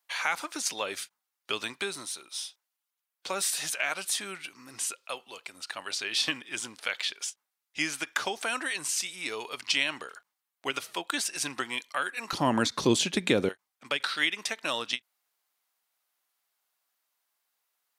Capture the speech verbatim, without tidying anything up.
half of his life building businesses. Plus, his attitude and his outlook in this conversation is infectious. He is the co-founder and C E O of Jamber, where the focus is in bringing art and commerce closer together and by creating technology